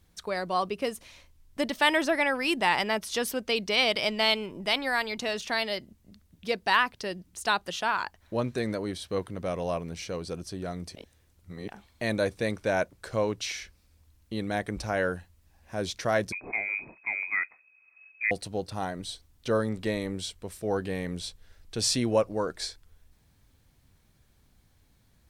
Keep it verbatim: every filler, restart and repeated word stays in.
square ball because the defenders are going to read that, and that's just what they did. And then, then you're on your toes trying to get back to stop the shot. One thing that we've spoken about a lot on the show is that it's a young team. Yeah. And I think that Coach Ian McIntyre has tried to multiple times during games, before games, to see what works.